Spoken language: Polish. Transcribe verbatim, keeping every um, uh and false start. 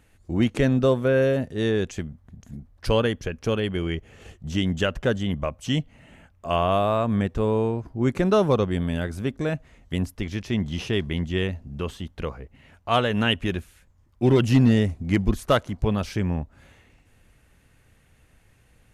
weekendowe, czy wczoraj, przedwczoraj były Dzień Dziadka, Dzień Babci, a my to weekendowo robimy jak zwykle, więc tych życzeń dzisiaj będzie dosyć trochę. Ale najpierw urodziny, Geburtstagi po naszemu.